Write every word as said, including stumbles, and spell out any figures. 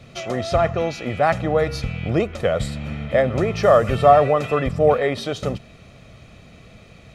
recycles, evacuates, leak tests, and recharges our one thirty-four A systems.